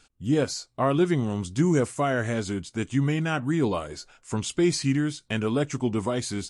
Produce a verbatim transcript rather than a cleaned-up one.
Yes, our living rooms do have fire hazards that you may not realize, from space heaters and electrical devices